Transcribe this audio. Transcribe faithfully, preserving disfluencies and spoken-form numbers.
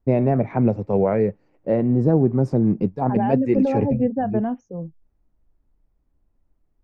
يعني نعمل حملة تطوعية، آه، نزود مثلا الدعم على الأقل المادي كل واحد للشركات يبدأ الكبيرة. بنفسه.